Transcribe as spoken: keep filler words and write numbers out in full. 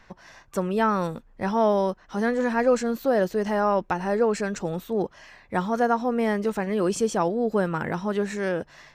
怎么样，然后好像就是他肉身碎了，所以他要把他肉身重塑，然后再到后面就反正有一些小误会嘛，然后就是